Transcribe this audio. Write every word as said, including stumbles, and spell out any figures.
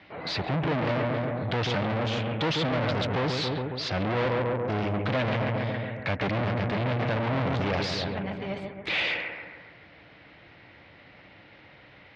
Se cumplen dos años, dos semanas después salió de Ucrania Caterina. Caterina, ¿qué tal? Buenos días. Buenos días.